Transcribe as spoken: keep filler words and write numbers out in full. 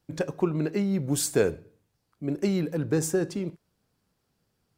تأكل من أي بستان، من أي البساتين.